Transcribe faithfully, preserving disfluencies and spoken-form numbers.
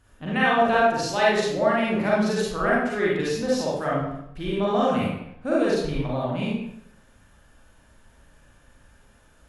And now, without the slightest warning, comes this peremptory dismissal from P. Maloney. Who is P. Maloney?